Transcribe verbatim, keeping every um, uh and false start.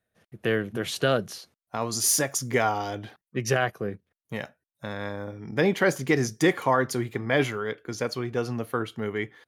They're they're studs. I was a sex god. Exactly. Yeah. And then he tries to get his dick hard so he can measure it, because that's what he does in the first movie.